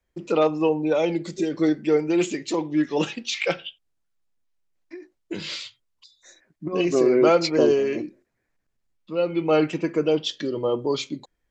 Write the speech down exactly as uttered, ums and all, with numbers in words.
Trabzonlu'yu aynı kutuya koyup gönderirsek çok büyük olay çıkar. Neyse doğru, ben, e, ben bir markete kadar çıkıyorum abi. Boş bir